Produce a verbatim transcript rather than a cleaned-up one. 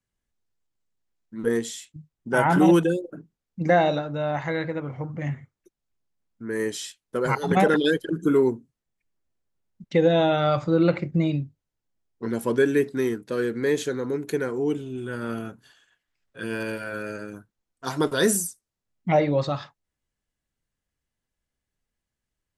ماشي. ده كلو عمل. ده. لا لا، ده حاجة كده بالحب يعني. ماشي، طب انا كده عمل. معايا كام كلو؟ كده فاضل لك اتنين. انا فاضل لي اتنين. طيب ماشي، انا ممكن اقول آه آه احمد عز. ايوه صح.